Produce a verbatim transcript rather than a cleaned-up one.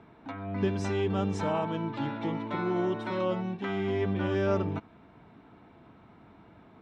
dem Seemann Samen gibt und Brot, von dem er